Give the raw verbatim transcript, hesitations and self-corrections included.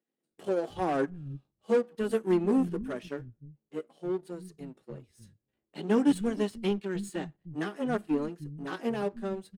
pull hard, hope doesn't remove the pressure, it holds us in place. And notice where this anchor is set, not in our feelings, not in outcomes,